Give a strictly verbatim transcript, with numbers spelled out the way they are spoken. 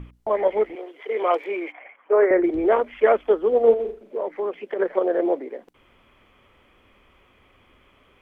Am avut în prima zi doi eliminați și astăzi unul au folosit telefoanele mobile.